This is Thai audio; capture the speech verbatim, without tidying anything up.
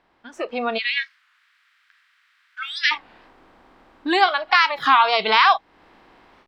หนังสือพิมพ์วันนี้แล้วยังรู้ไหมเรื่องนั้นกลายเป็นข่าวใหญ่ไปแล้ว